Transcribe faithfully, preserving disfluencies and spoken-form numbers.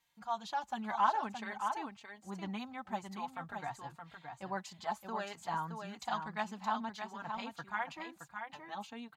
Call the shots on your Call auto insurance, your auto insurance with too. the Name Your Price tool from Progressive. from Progressive. It works just it the way it sounds. You tell Progressive how much you want to pay for car insurance, and they'll show you